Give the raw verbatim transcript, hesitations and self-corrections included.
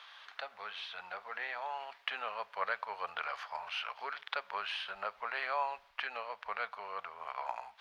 Ta bosse, Napoléon, tu n'auras pas la couronne de la France. Roule ta bosse, Napoléon, tu n'auras pas la couronne de la France.